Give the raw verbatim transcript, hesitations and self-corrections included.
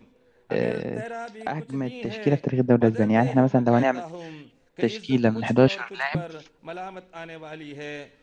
آه، أجمد تشكيلة في تاريخ الدوري الأسباني. يعني احنا مثلا لو هنعمل تشكيلة من حداشر لاعب